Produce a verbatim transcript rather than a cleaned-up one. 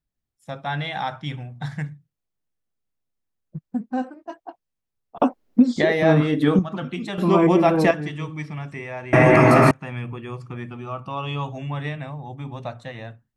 सताने आती हूँ। क्या यार, ये जोक मतलब टीचर्स लोग बहुत अच्छे अच्छे जोक भी सुनाते हैं यार, ये बहुत अच्छा लगता है मेरे को जोक्स कभी कभी। और तो और ये होमवर्क है ना, वो भी बहुत अच्छा है यार।